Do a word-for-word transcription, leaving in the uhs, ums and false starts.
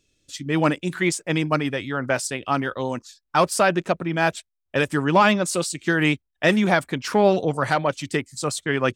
You may want to increase any money that you're investing on your own outside the company match. And if you're relying on Social Security and you have control over how much you take from Social Security, like